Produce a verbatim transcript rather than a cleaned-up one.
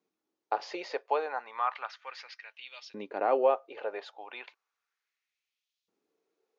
Así se pueden animar las fuerzas creativas en Nicaragua y redescubrir